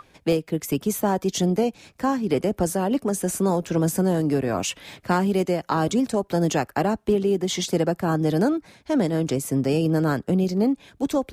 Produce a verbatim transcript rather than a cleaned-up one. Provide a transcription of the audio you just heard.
ve kırk sekiz saat içinde Kahire'de pazarlık masasına oturmasını öngörüyor. Kahire'de acil toplanacak Arap Birliği Dışişleri Bakanlarının hemen öncesinde yayınlanan önerinin bu toplantı